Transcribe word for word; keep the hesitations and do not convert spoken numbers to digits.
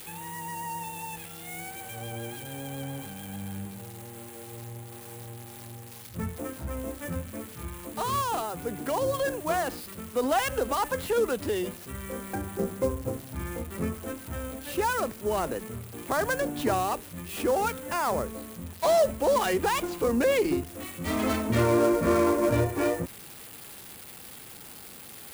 Ah, the Golden West, the land of opportunity. Sheriff wanted. Permanent job, short hours. Oh boy, that's for me.